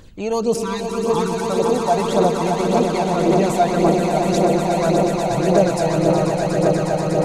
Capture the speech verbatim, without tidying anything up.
ఈ రోజు సాయంత్రం ఆరు గంటలకు పరీక్షల తేదీలను కేంద్ర విద్యాశాఖ మంత్రి రమేష్ విడుదల చేయనున్నారు.